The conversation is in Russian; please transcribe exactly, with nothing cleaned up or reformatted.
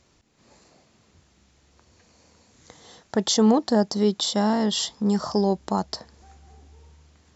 почему ты отвечаешь не хлопат